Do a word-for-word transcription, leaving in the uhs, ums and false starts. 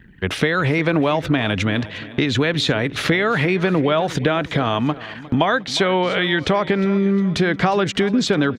at Fairhaven Wealth Management. His website, fairhaven wealth dot com. Mark, so uh, you're talking to college students and they're